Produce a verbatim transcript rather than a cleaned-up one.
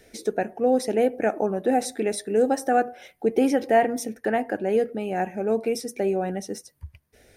tuberkuloos ja leepra olnud ühest küljest küll õõvastavad, kuid teisalt äärmiselt kõnekad leiud meie arheoloogilisest leiuainesest.